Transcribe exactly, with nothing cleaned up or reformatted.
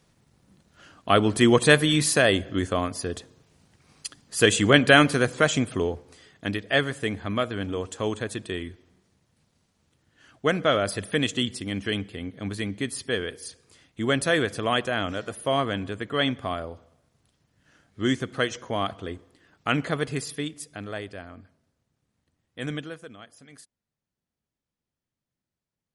"I will do whatever you say," Ruth answered. So she went down to the threshing floor and did everything her mother-in-law told her to do. When Boaz had finished eating and drinking and was in good spirits, he went over to lie down at the far end of the grain pile. Ruth approached quietly, uncovered his feet, and lay down. In the middle of the night, something